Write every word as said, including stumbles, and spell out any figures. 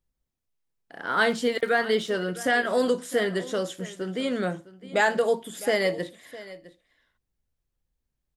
Aynı şeyleri ben de yaşadım. Sen on dokuz senedir çalışmıştın değil mi? Ben de otuz senedir.